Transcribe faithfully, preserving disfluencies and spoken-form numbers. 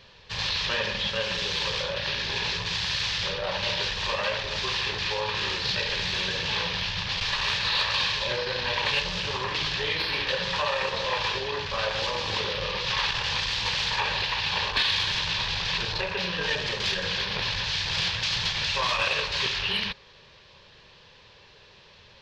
transcended what I do, that I had to try to push it forward to the second dimension. As an attempt to recreate the empire of ruled by one will. The second dimension tries to keep